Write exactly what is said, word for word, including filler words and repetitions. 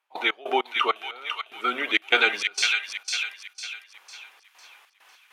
des robots nettoyeurs venus des canalisations.